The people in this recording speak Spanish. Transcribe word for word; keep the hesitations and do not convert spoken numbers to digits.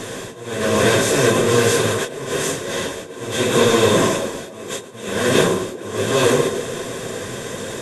enamorarse de uno de sus actores, un chico